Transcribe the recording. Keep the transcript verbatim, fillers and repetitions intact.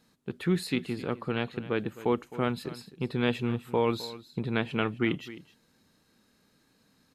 The two cities are connected by the Fort Frances International Falls International Bridge.